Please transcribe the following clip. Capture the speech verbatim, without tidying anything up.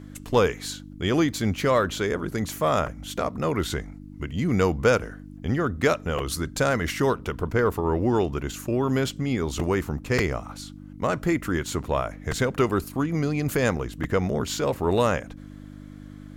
place. The elites in charge say everything's fine, stop noticing. But you know better, and your gut knows that time is short to prepare for a world that is four missed meals away from chaos. My Patriot Supply has helped over three million families become more self-reliant.